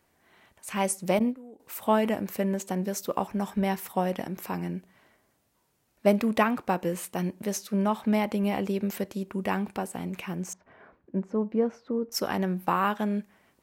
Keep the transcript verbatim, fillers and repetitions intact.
Das heißt, wenn du Freude empfindest, dann wirst du auch noch mehr Freude empfangen. Wenn du dankbar bist, dann wirst du noch mehr Dinge erleben, für die du dankbar sein kannst. Und so wirst du zu einem wahren